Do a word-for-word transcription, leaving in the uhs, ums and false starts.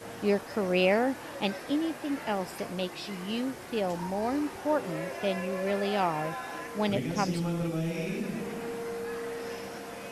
your career, and anything else that makes you feel more important than you really are when it comes